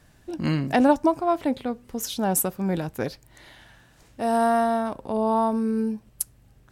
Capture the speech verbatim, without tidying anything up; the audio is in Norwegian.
Mm. Eller at man kan være flink til å posisjonere seg for muligheter. Eh, og